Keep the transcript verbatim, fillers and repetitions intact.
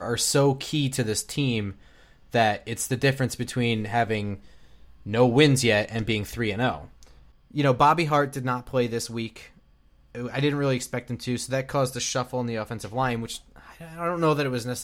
are so key to this team that it's the difference between having no wins yet and being three and oh. You know, Bobby Hart did not play this week. I didn't really expect him to, so that caused a shuffle in the offensive line, which I don't know that it was